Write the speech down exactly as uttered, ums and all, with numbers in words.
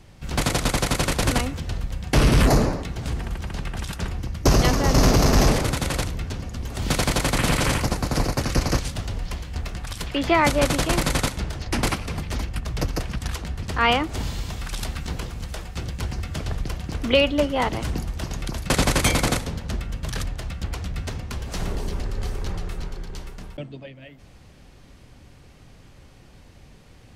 Này. Nhà xe đi. पीछे आ गया पीछे आया ब्लेड लेके आ रहा है कर दो भाई भाई